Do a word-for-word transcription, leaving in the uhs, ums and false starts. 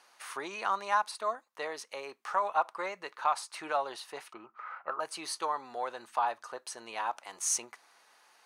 free on the App Store. There's a Pro upgrade that costs two dollars and fifty cents. It lets you store more than five clips in the app and sync